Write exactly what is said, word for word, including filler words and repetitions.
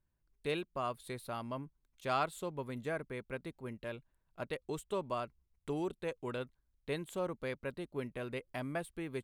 ਤਿਲ ਭਾਵ ਸੇਸਾਮਮ ਚਾਰ ਸੌ ਬਵੰਜਾ ਰੁਪਏ ਪ੍ਰਤੀ ਕੁਇੰਟਲ ਅਤੇ ਉਸ ਤੋਂ ਬਾਅਦ ਤੂਰ ਤੇ ਉੜਦ ਤਿੰਨ ਸੌ ਰੁਪਏ ਪ੍ਰਤੀ ਕੁਇੰਟਲ ਦੇ ਐੱਮ ਐੱਸ ਪੀ ਵਿੱਚ